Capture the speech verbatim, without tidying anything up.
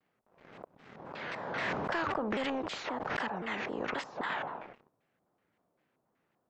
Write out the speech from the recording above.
Как уберечься от коронавируса?